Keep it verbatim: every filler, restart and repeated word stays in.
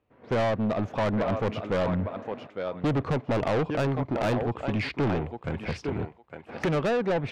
werden Anfragen beantwortet werden. Hier bekommt man auch einen guten Eindruck für die Stimmung beim Festival. Generell glaube ich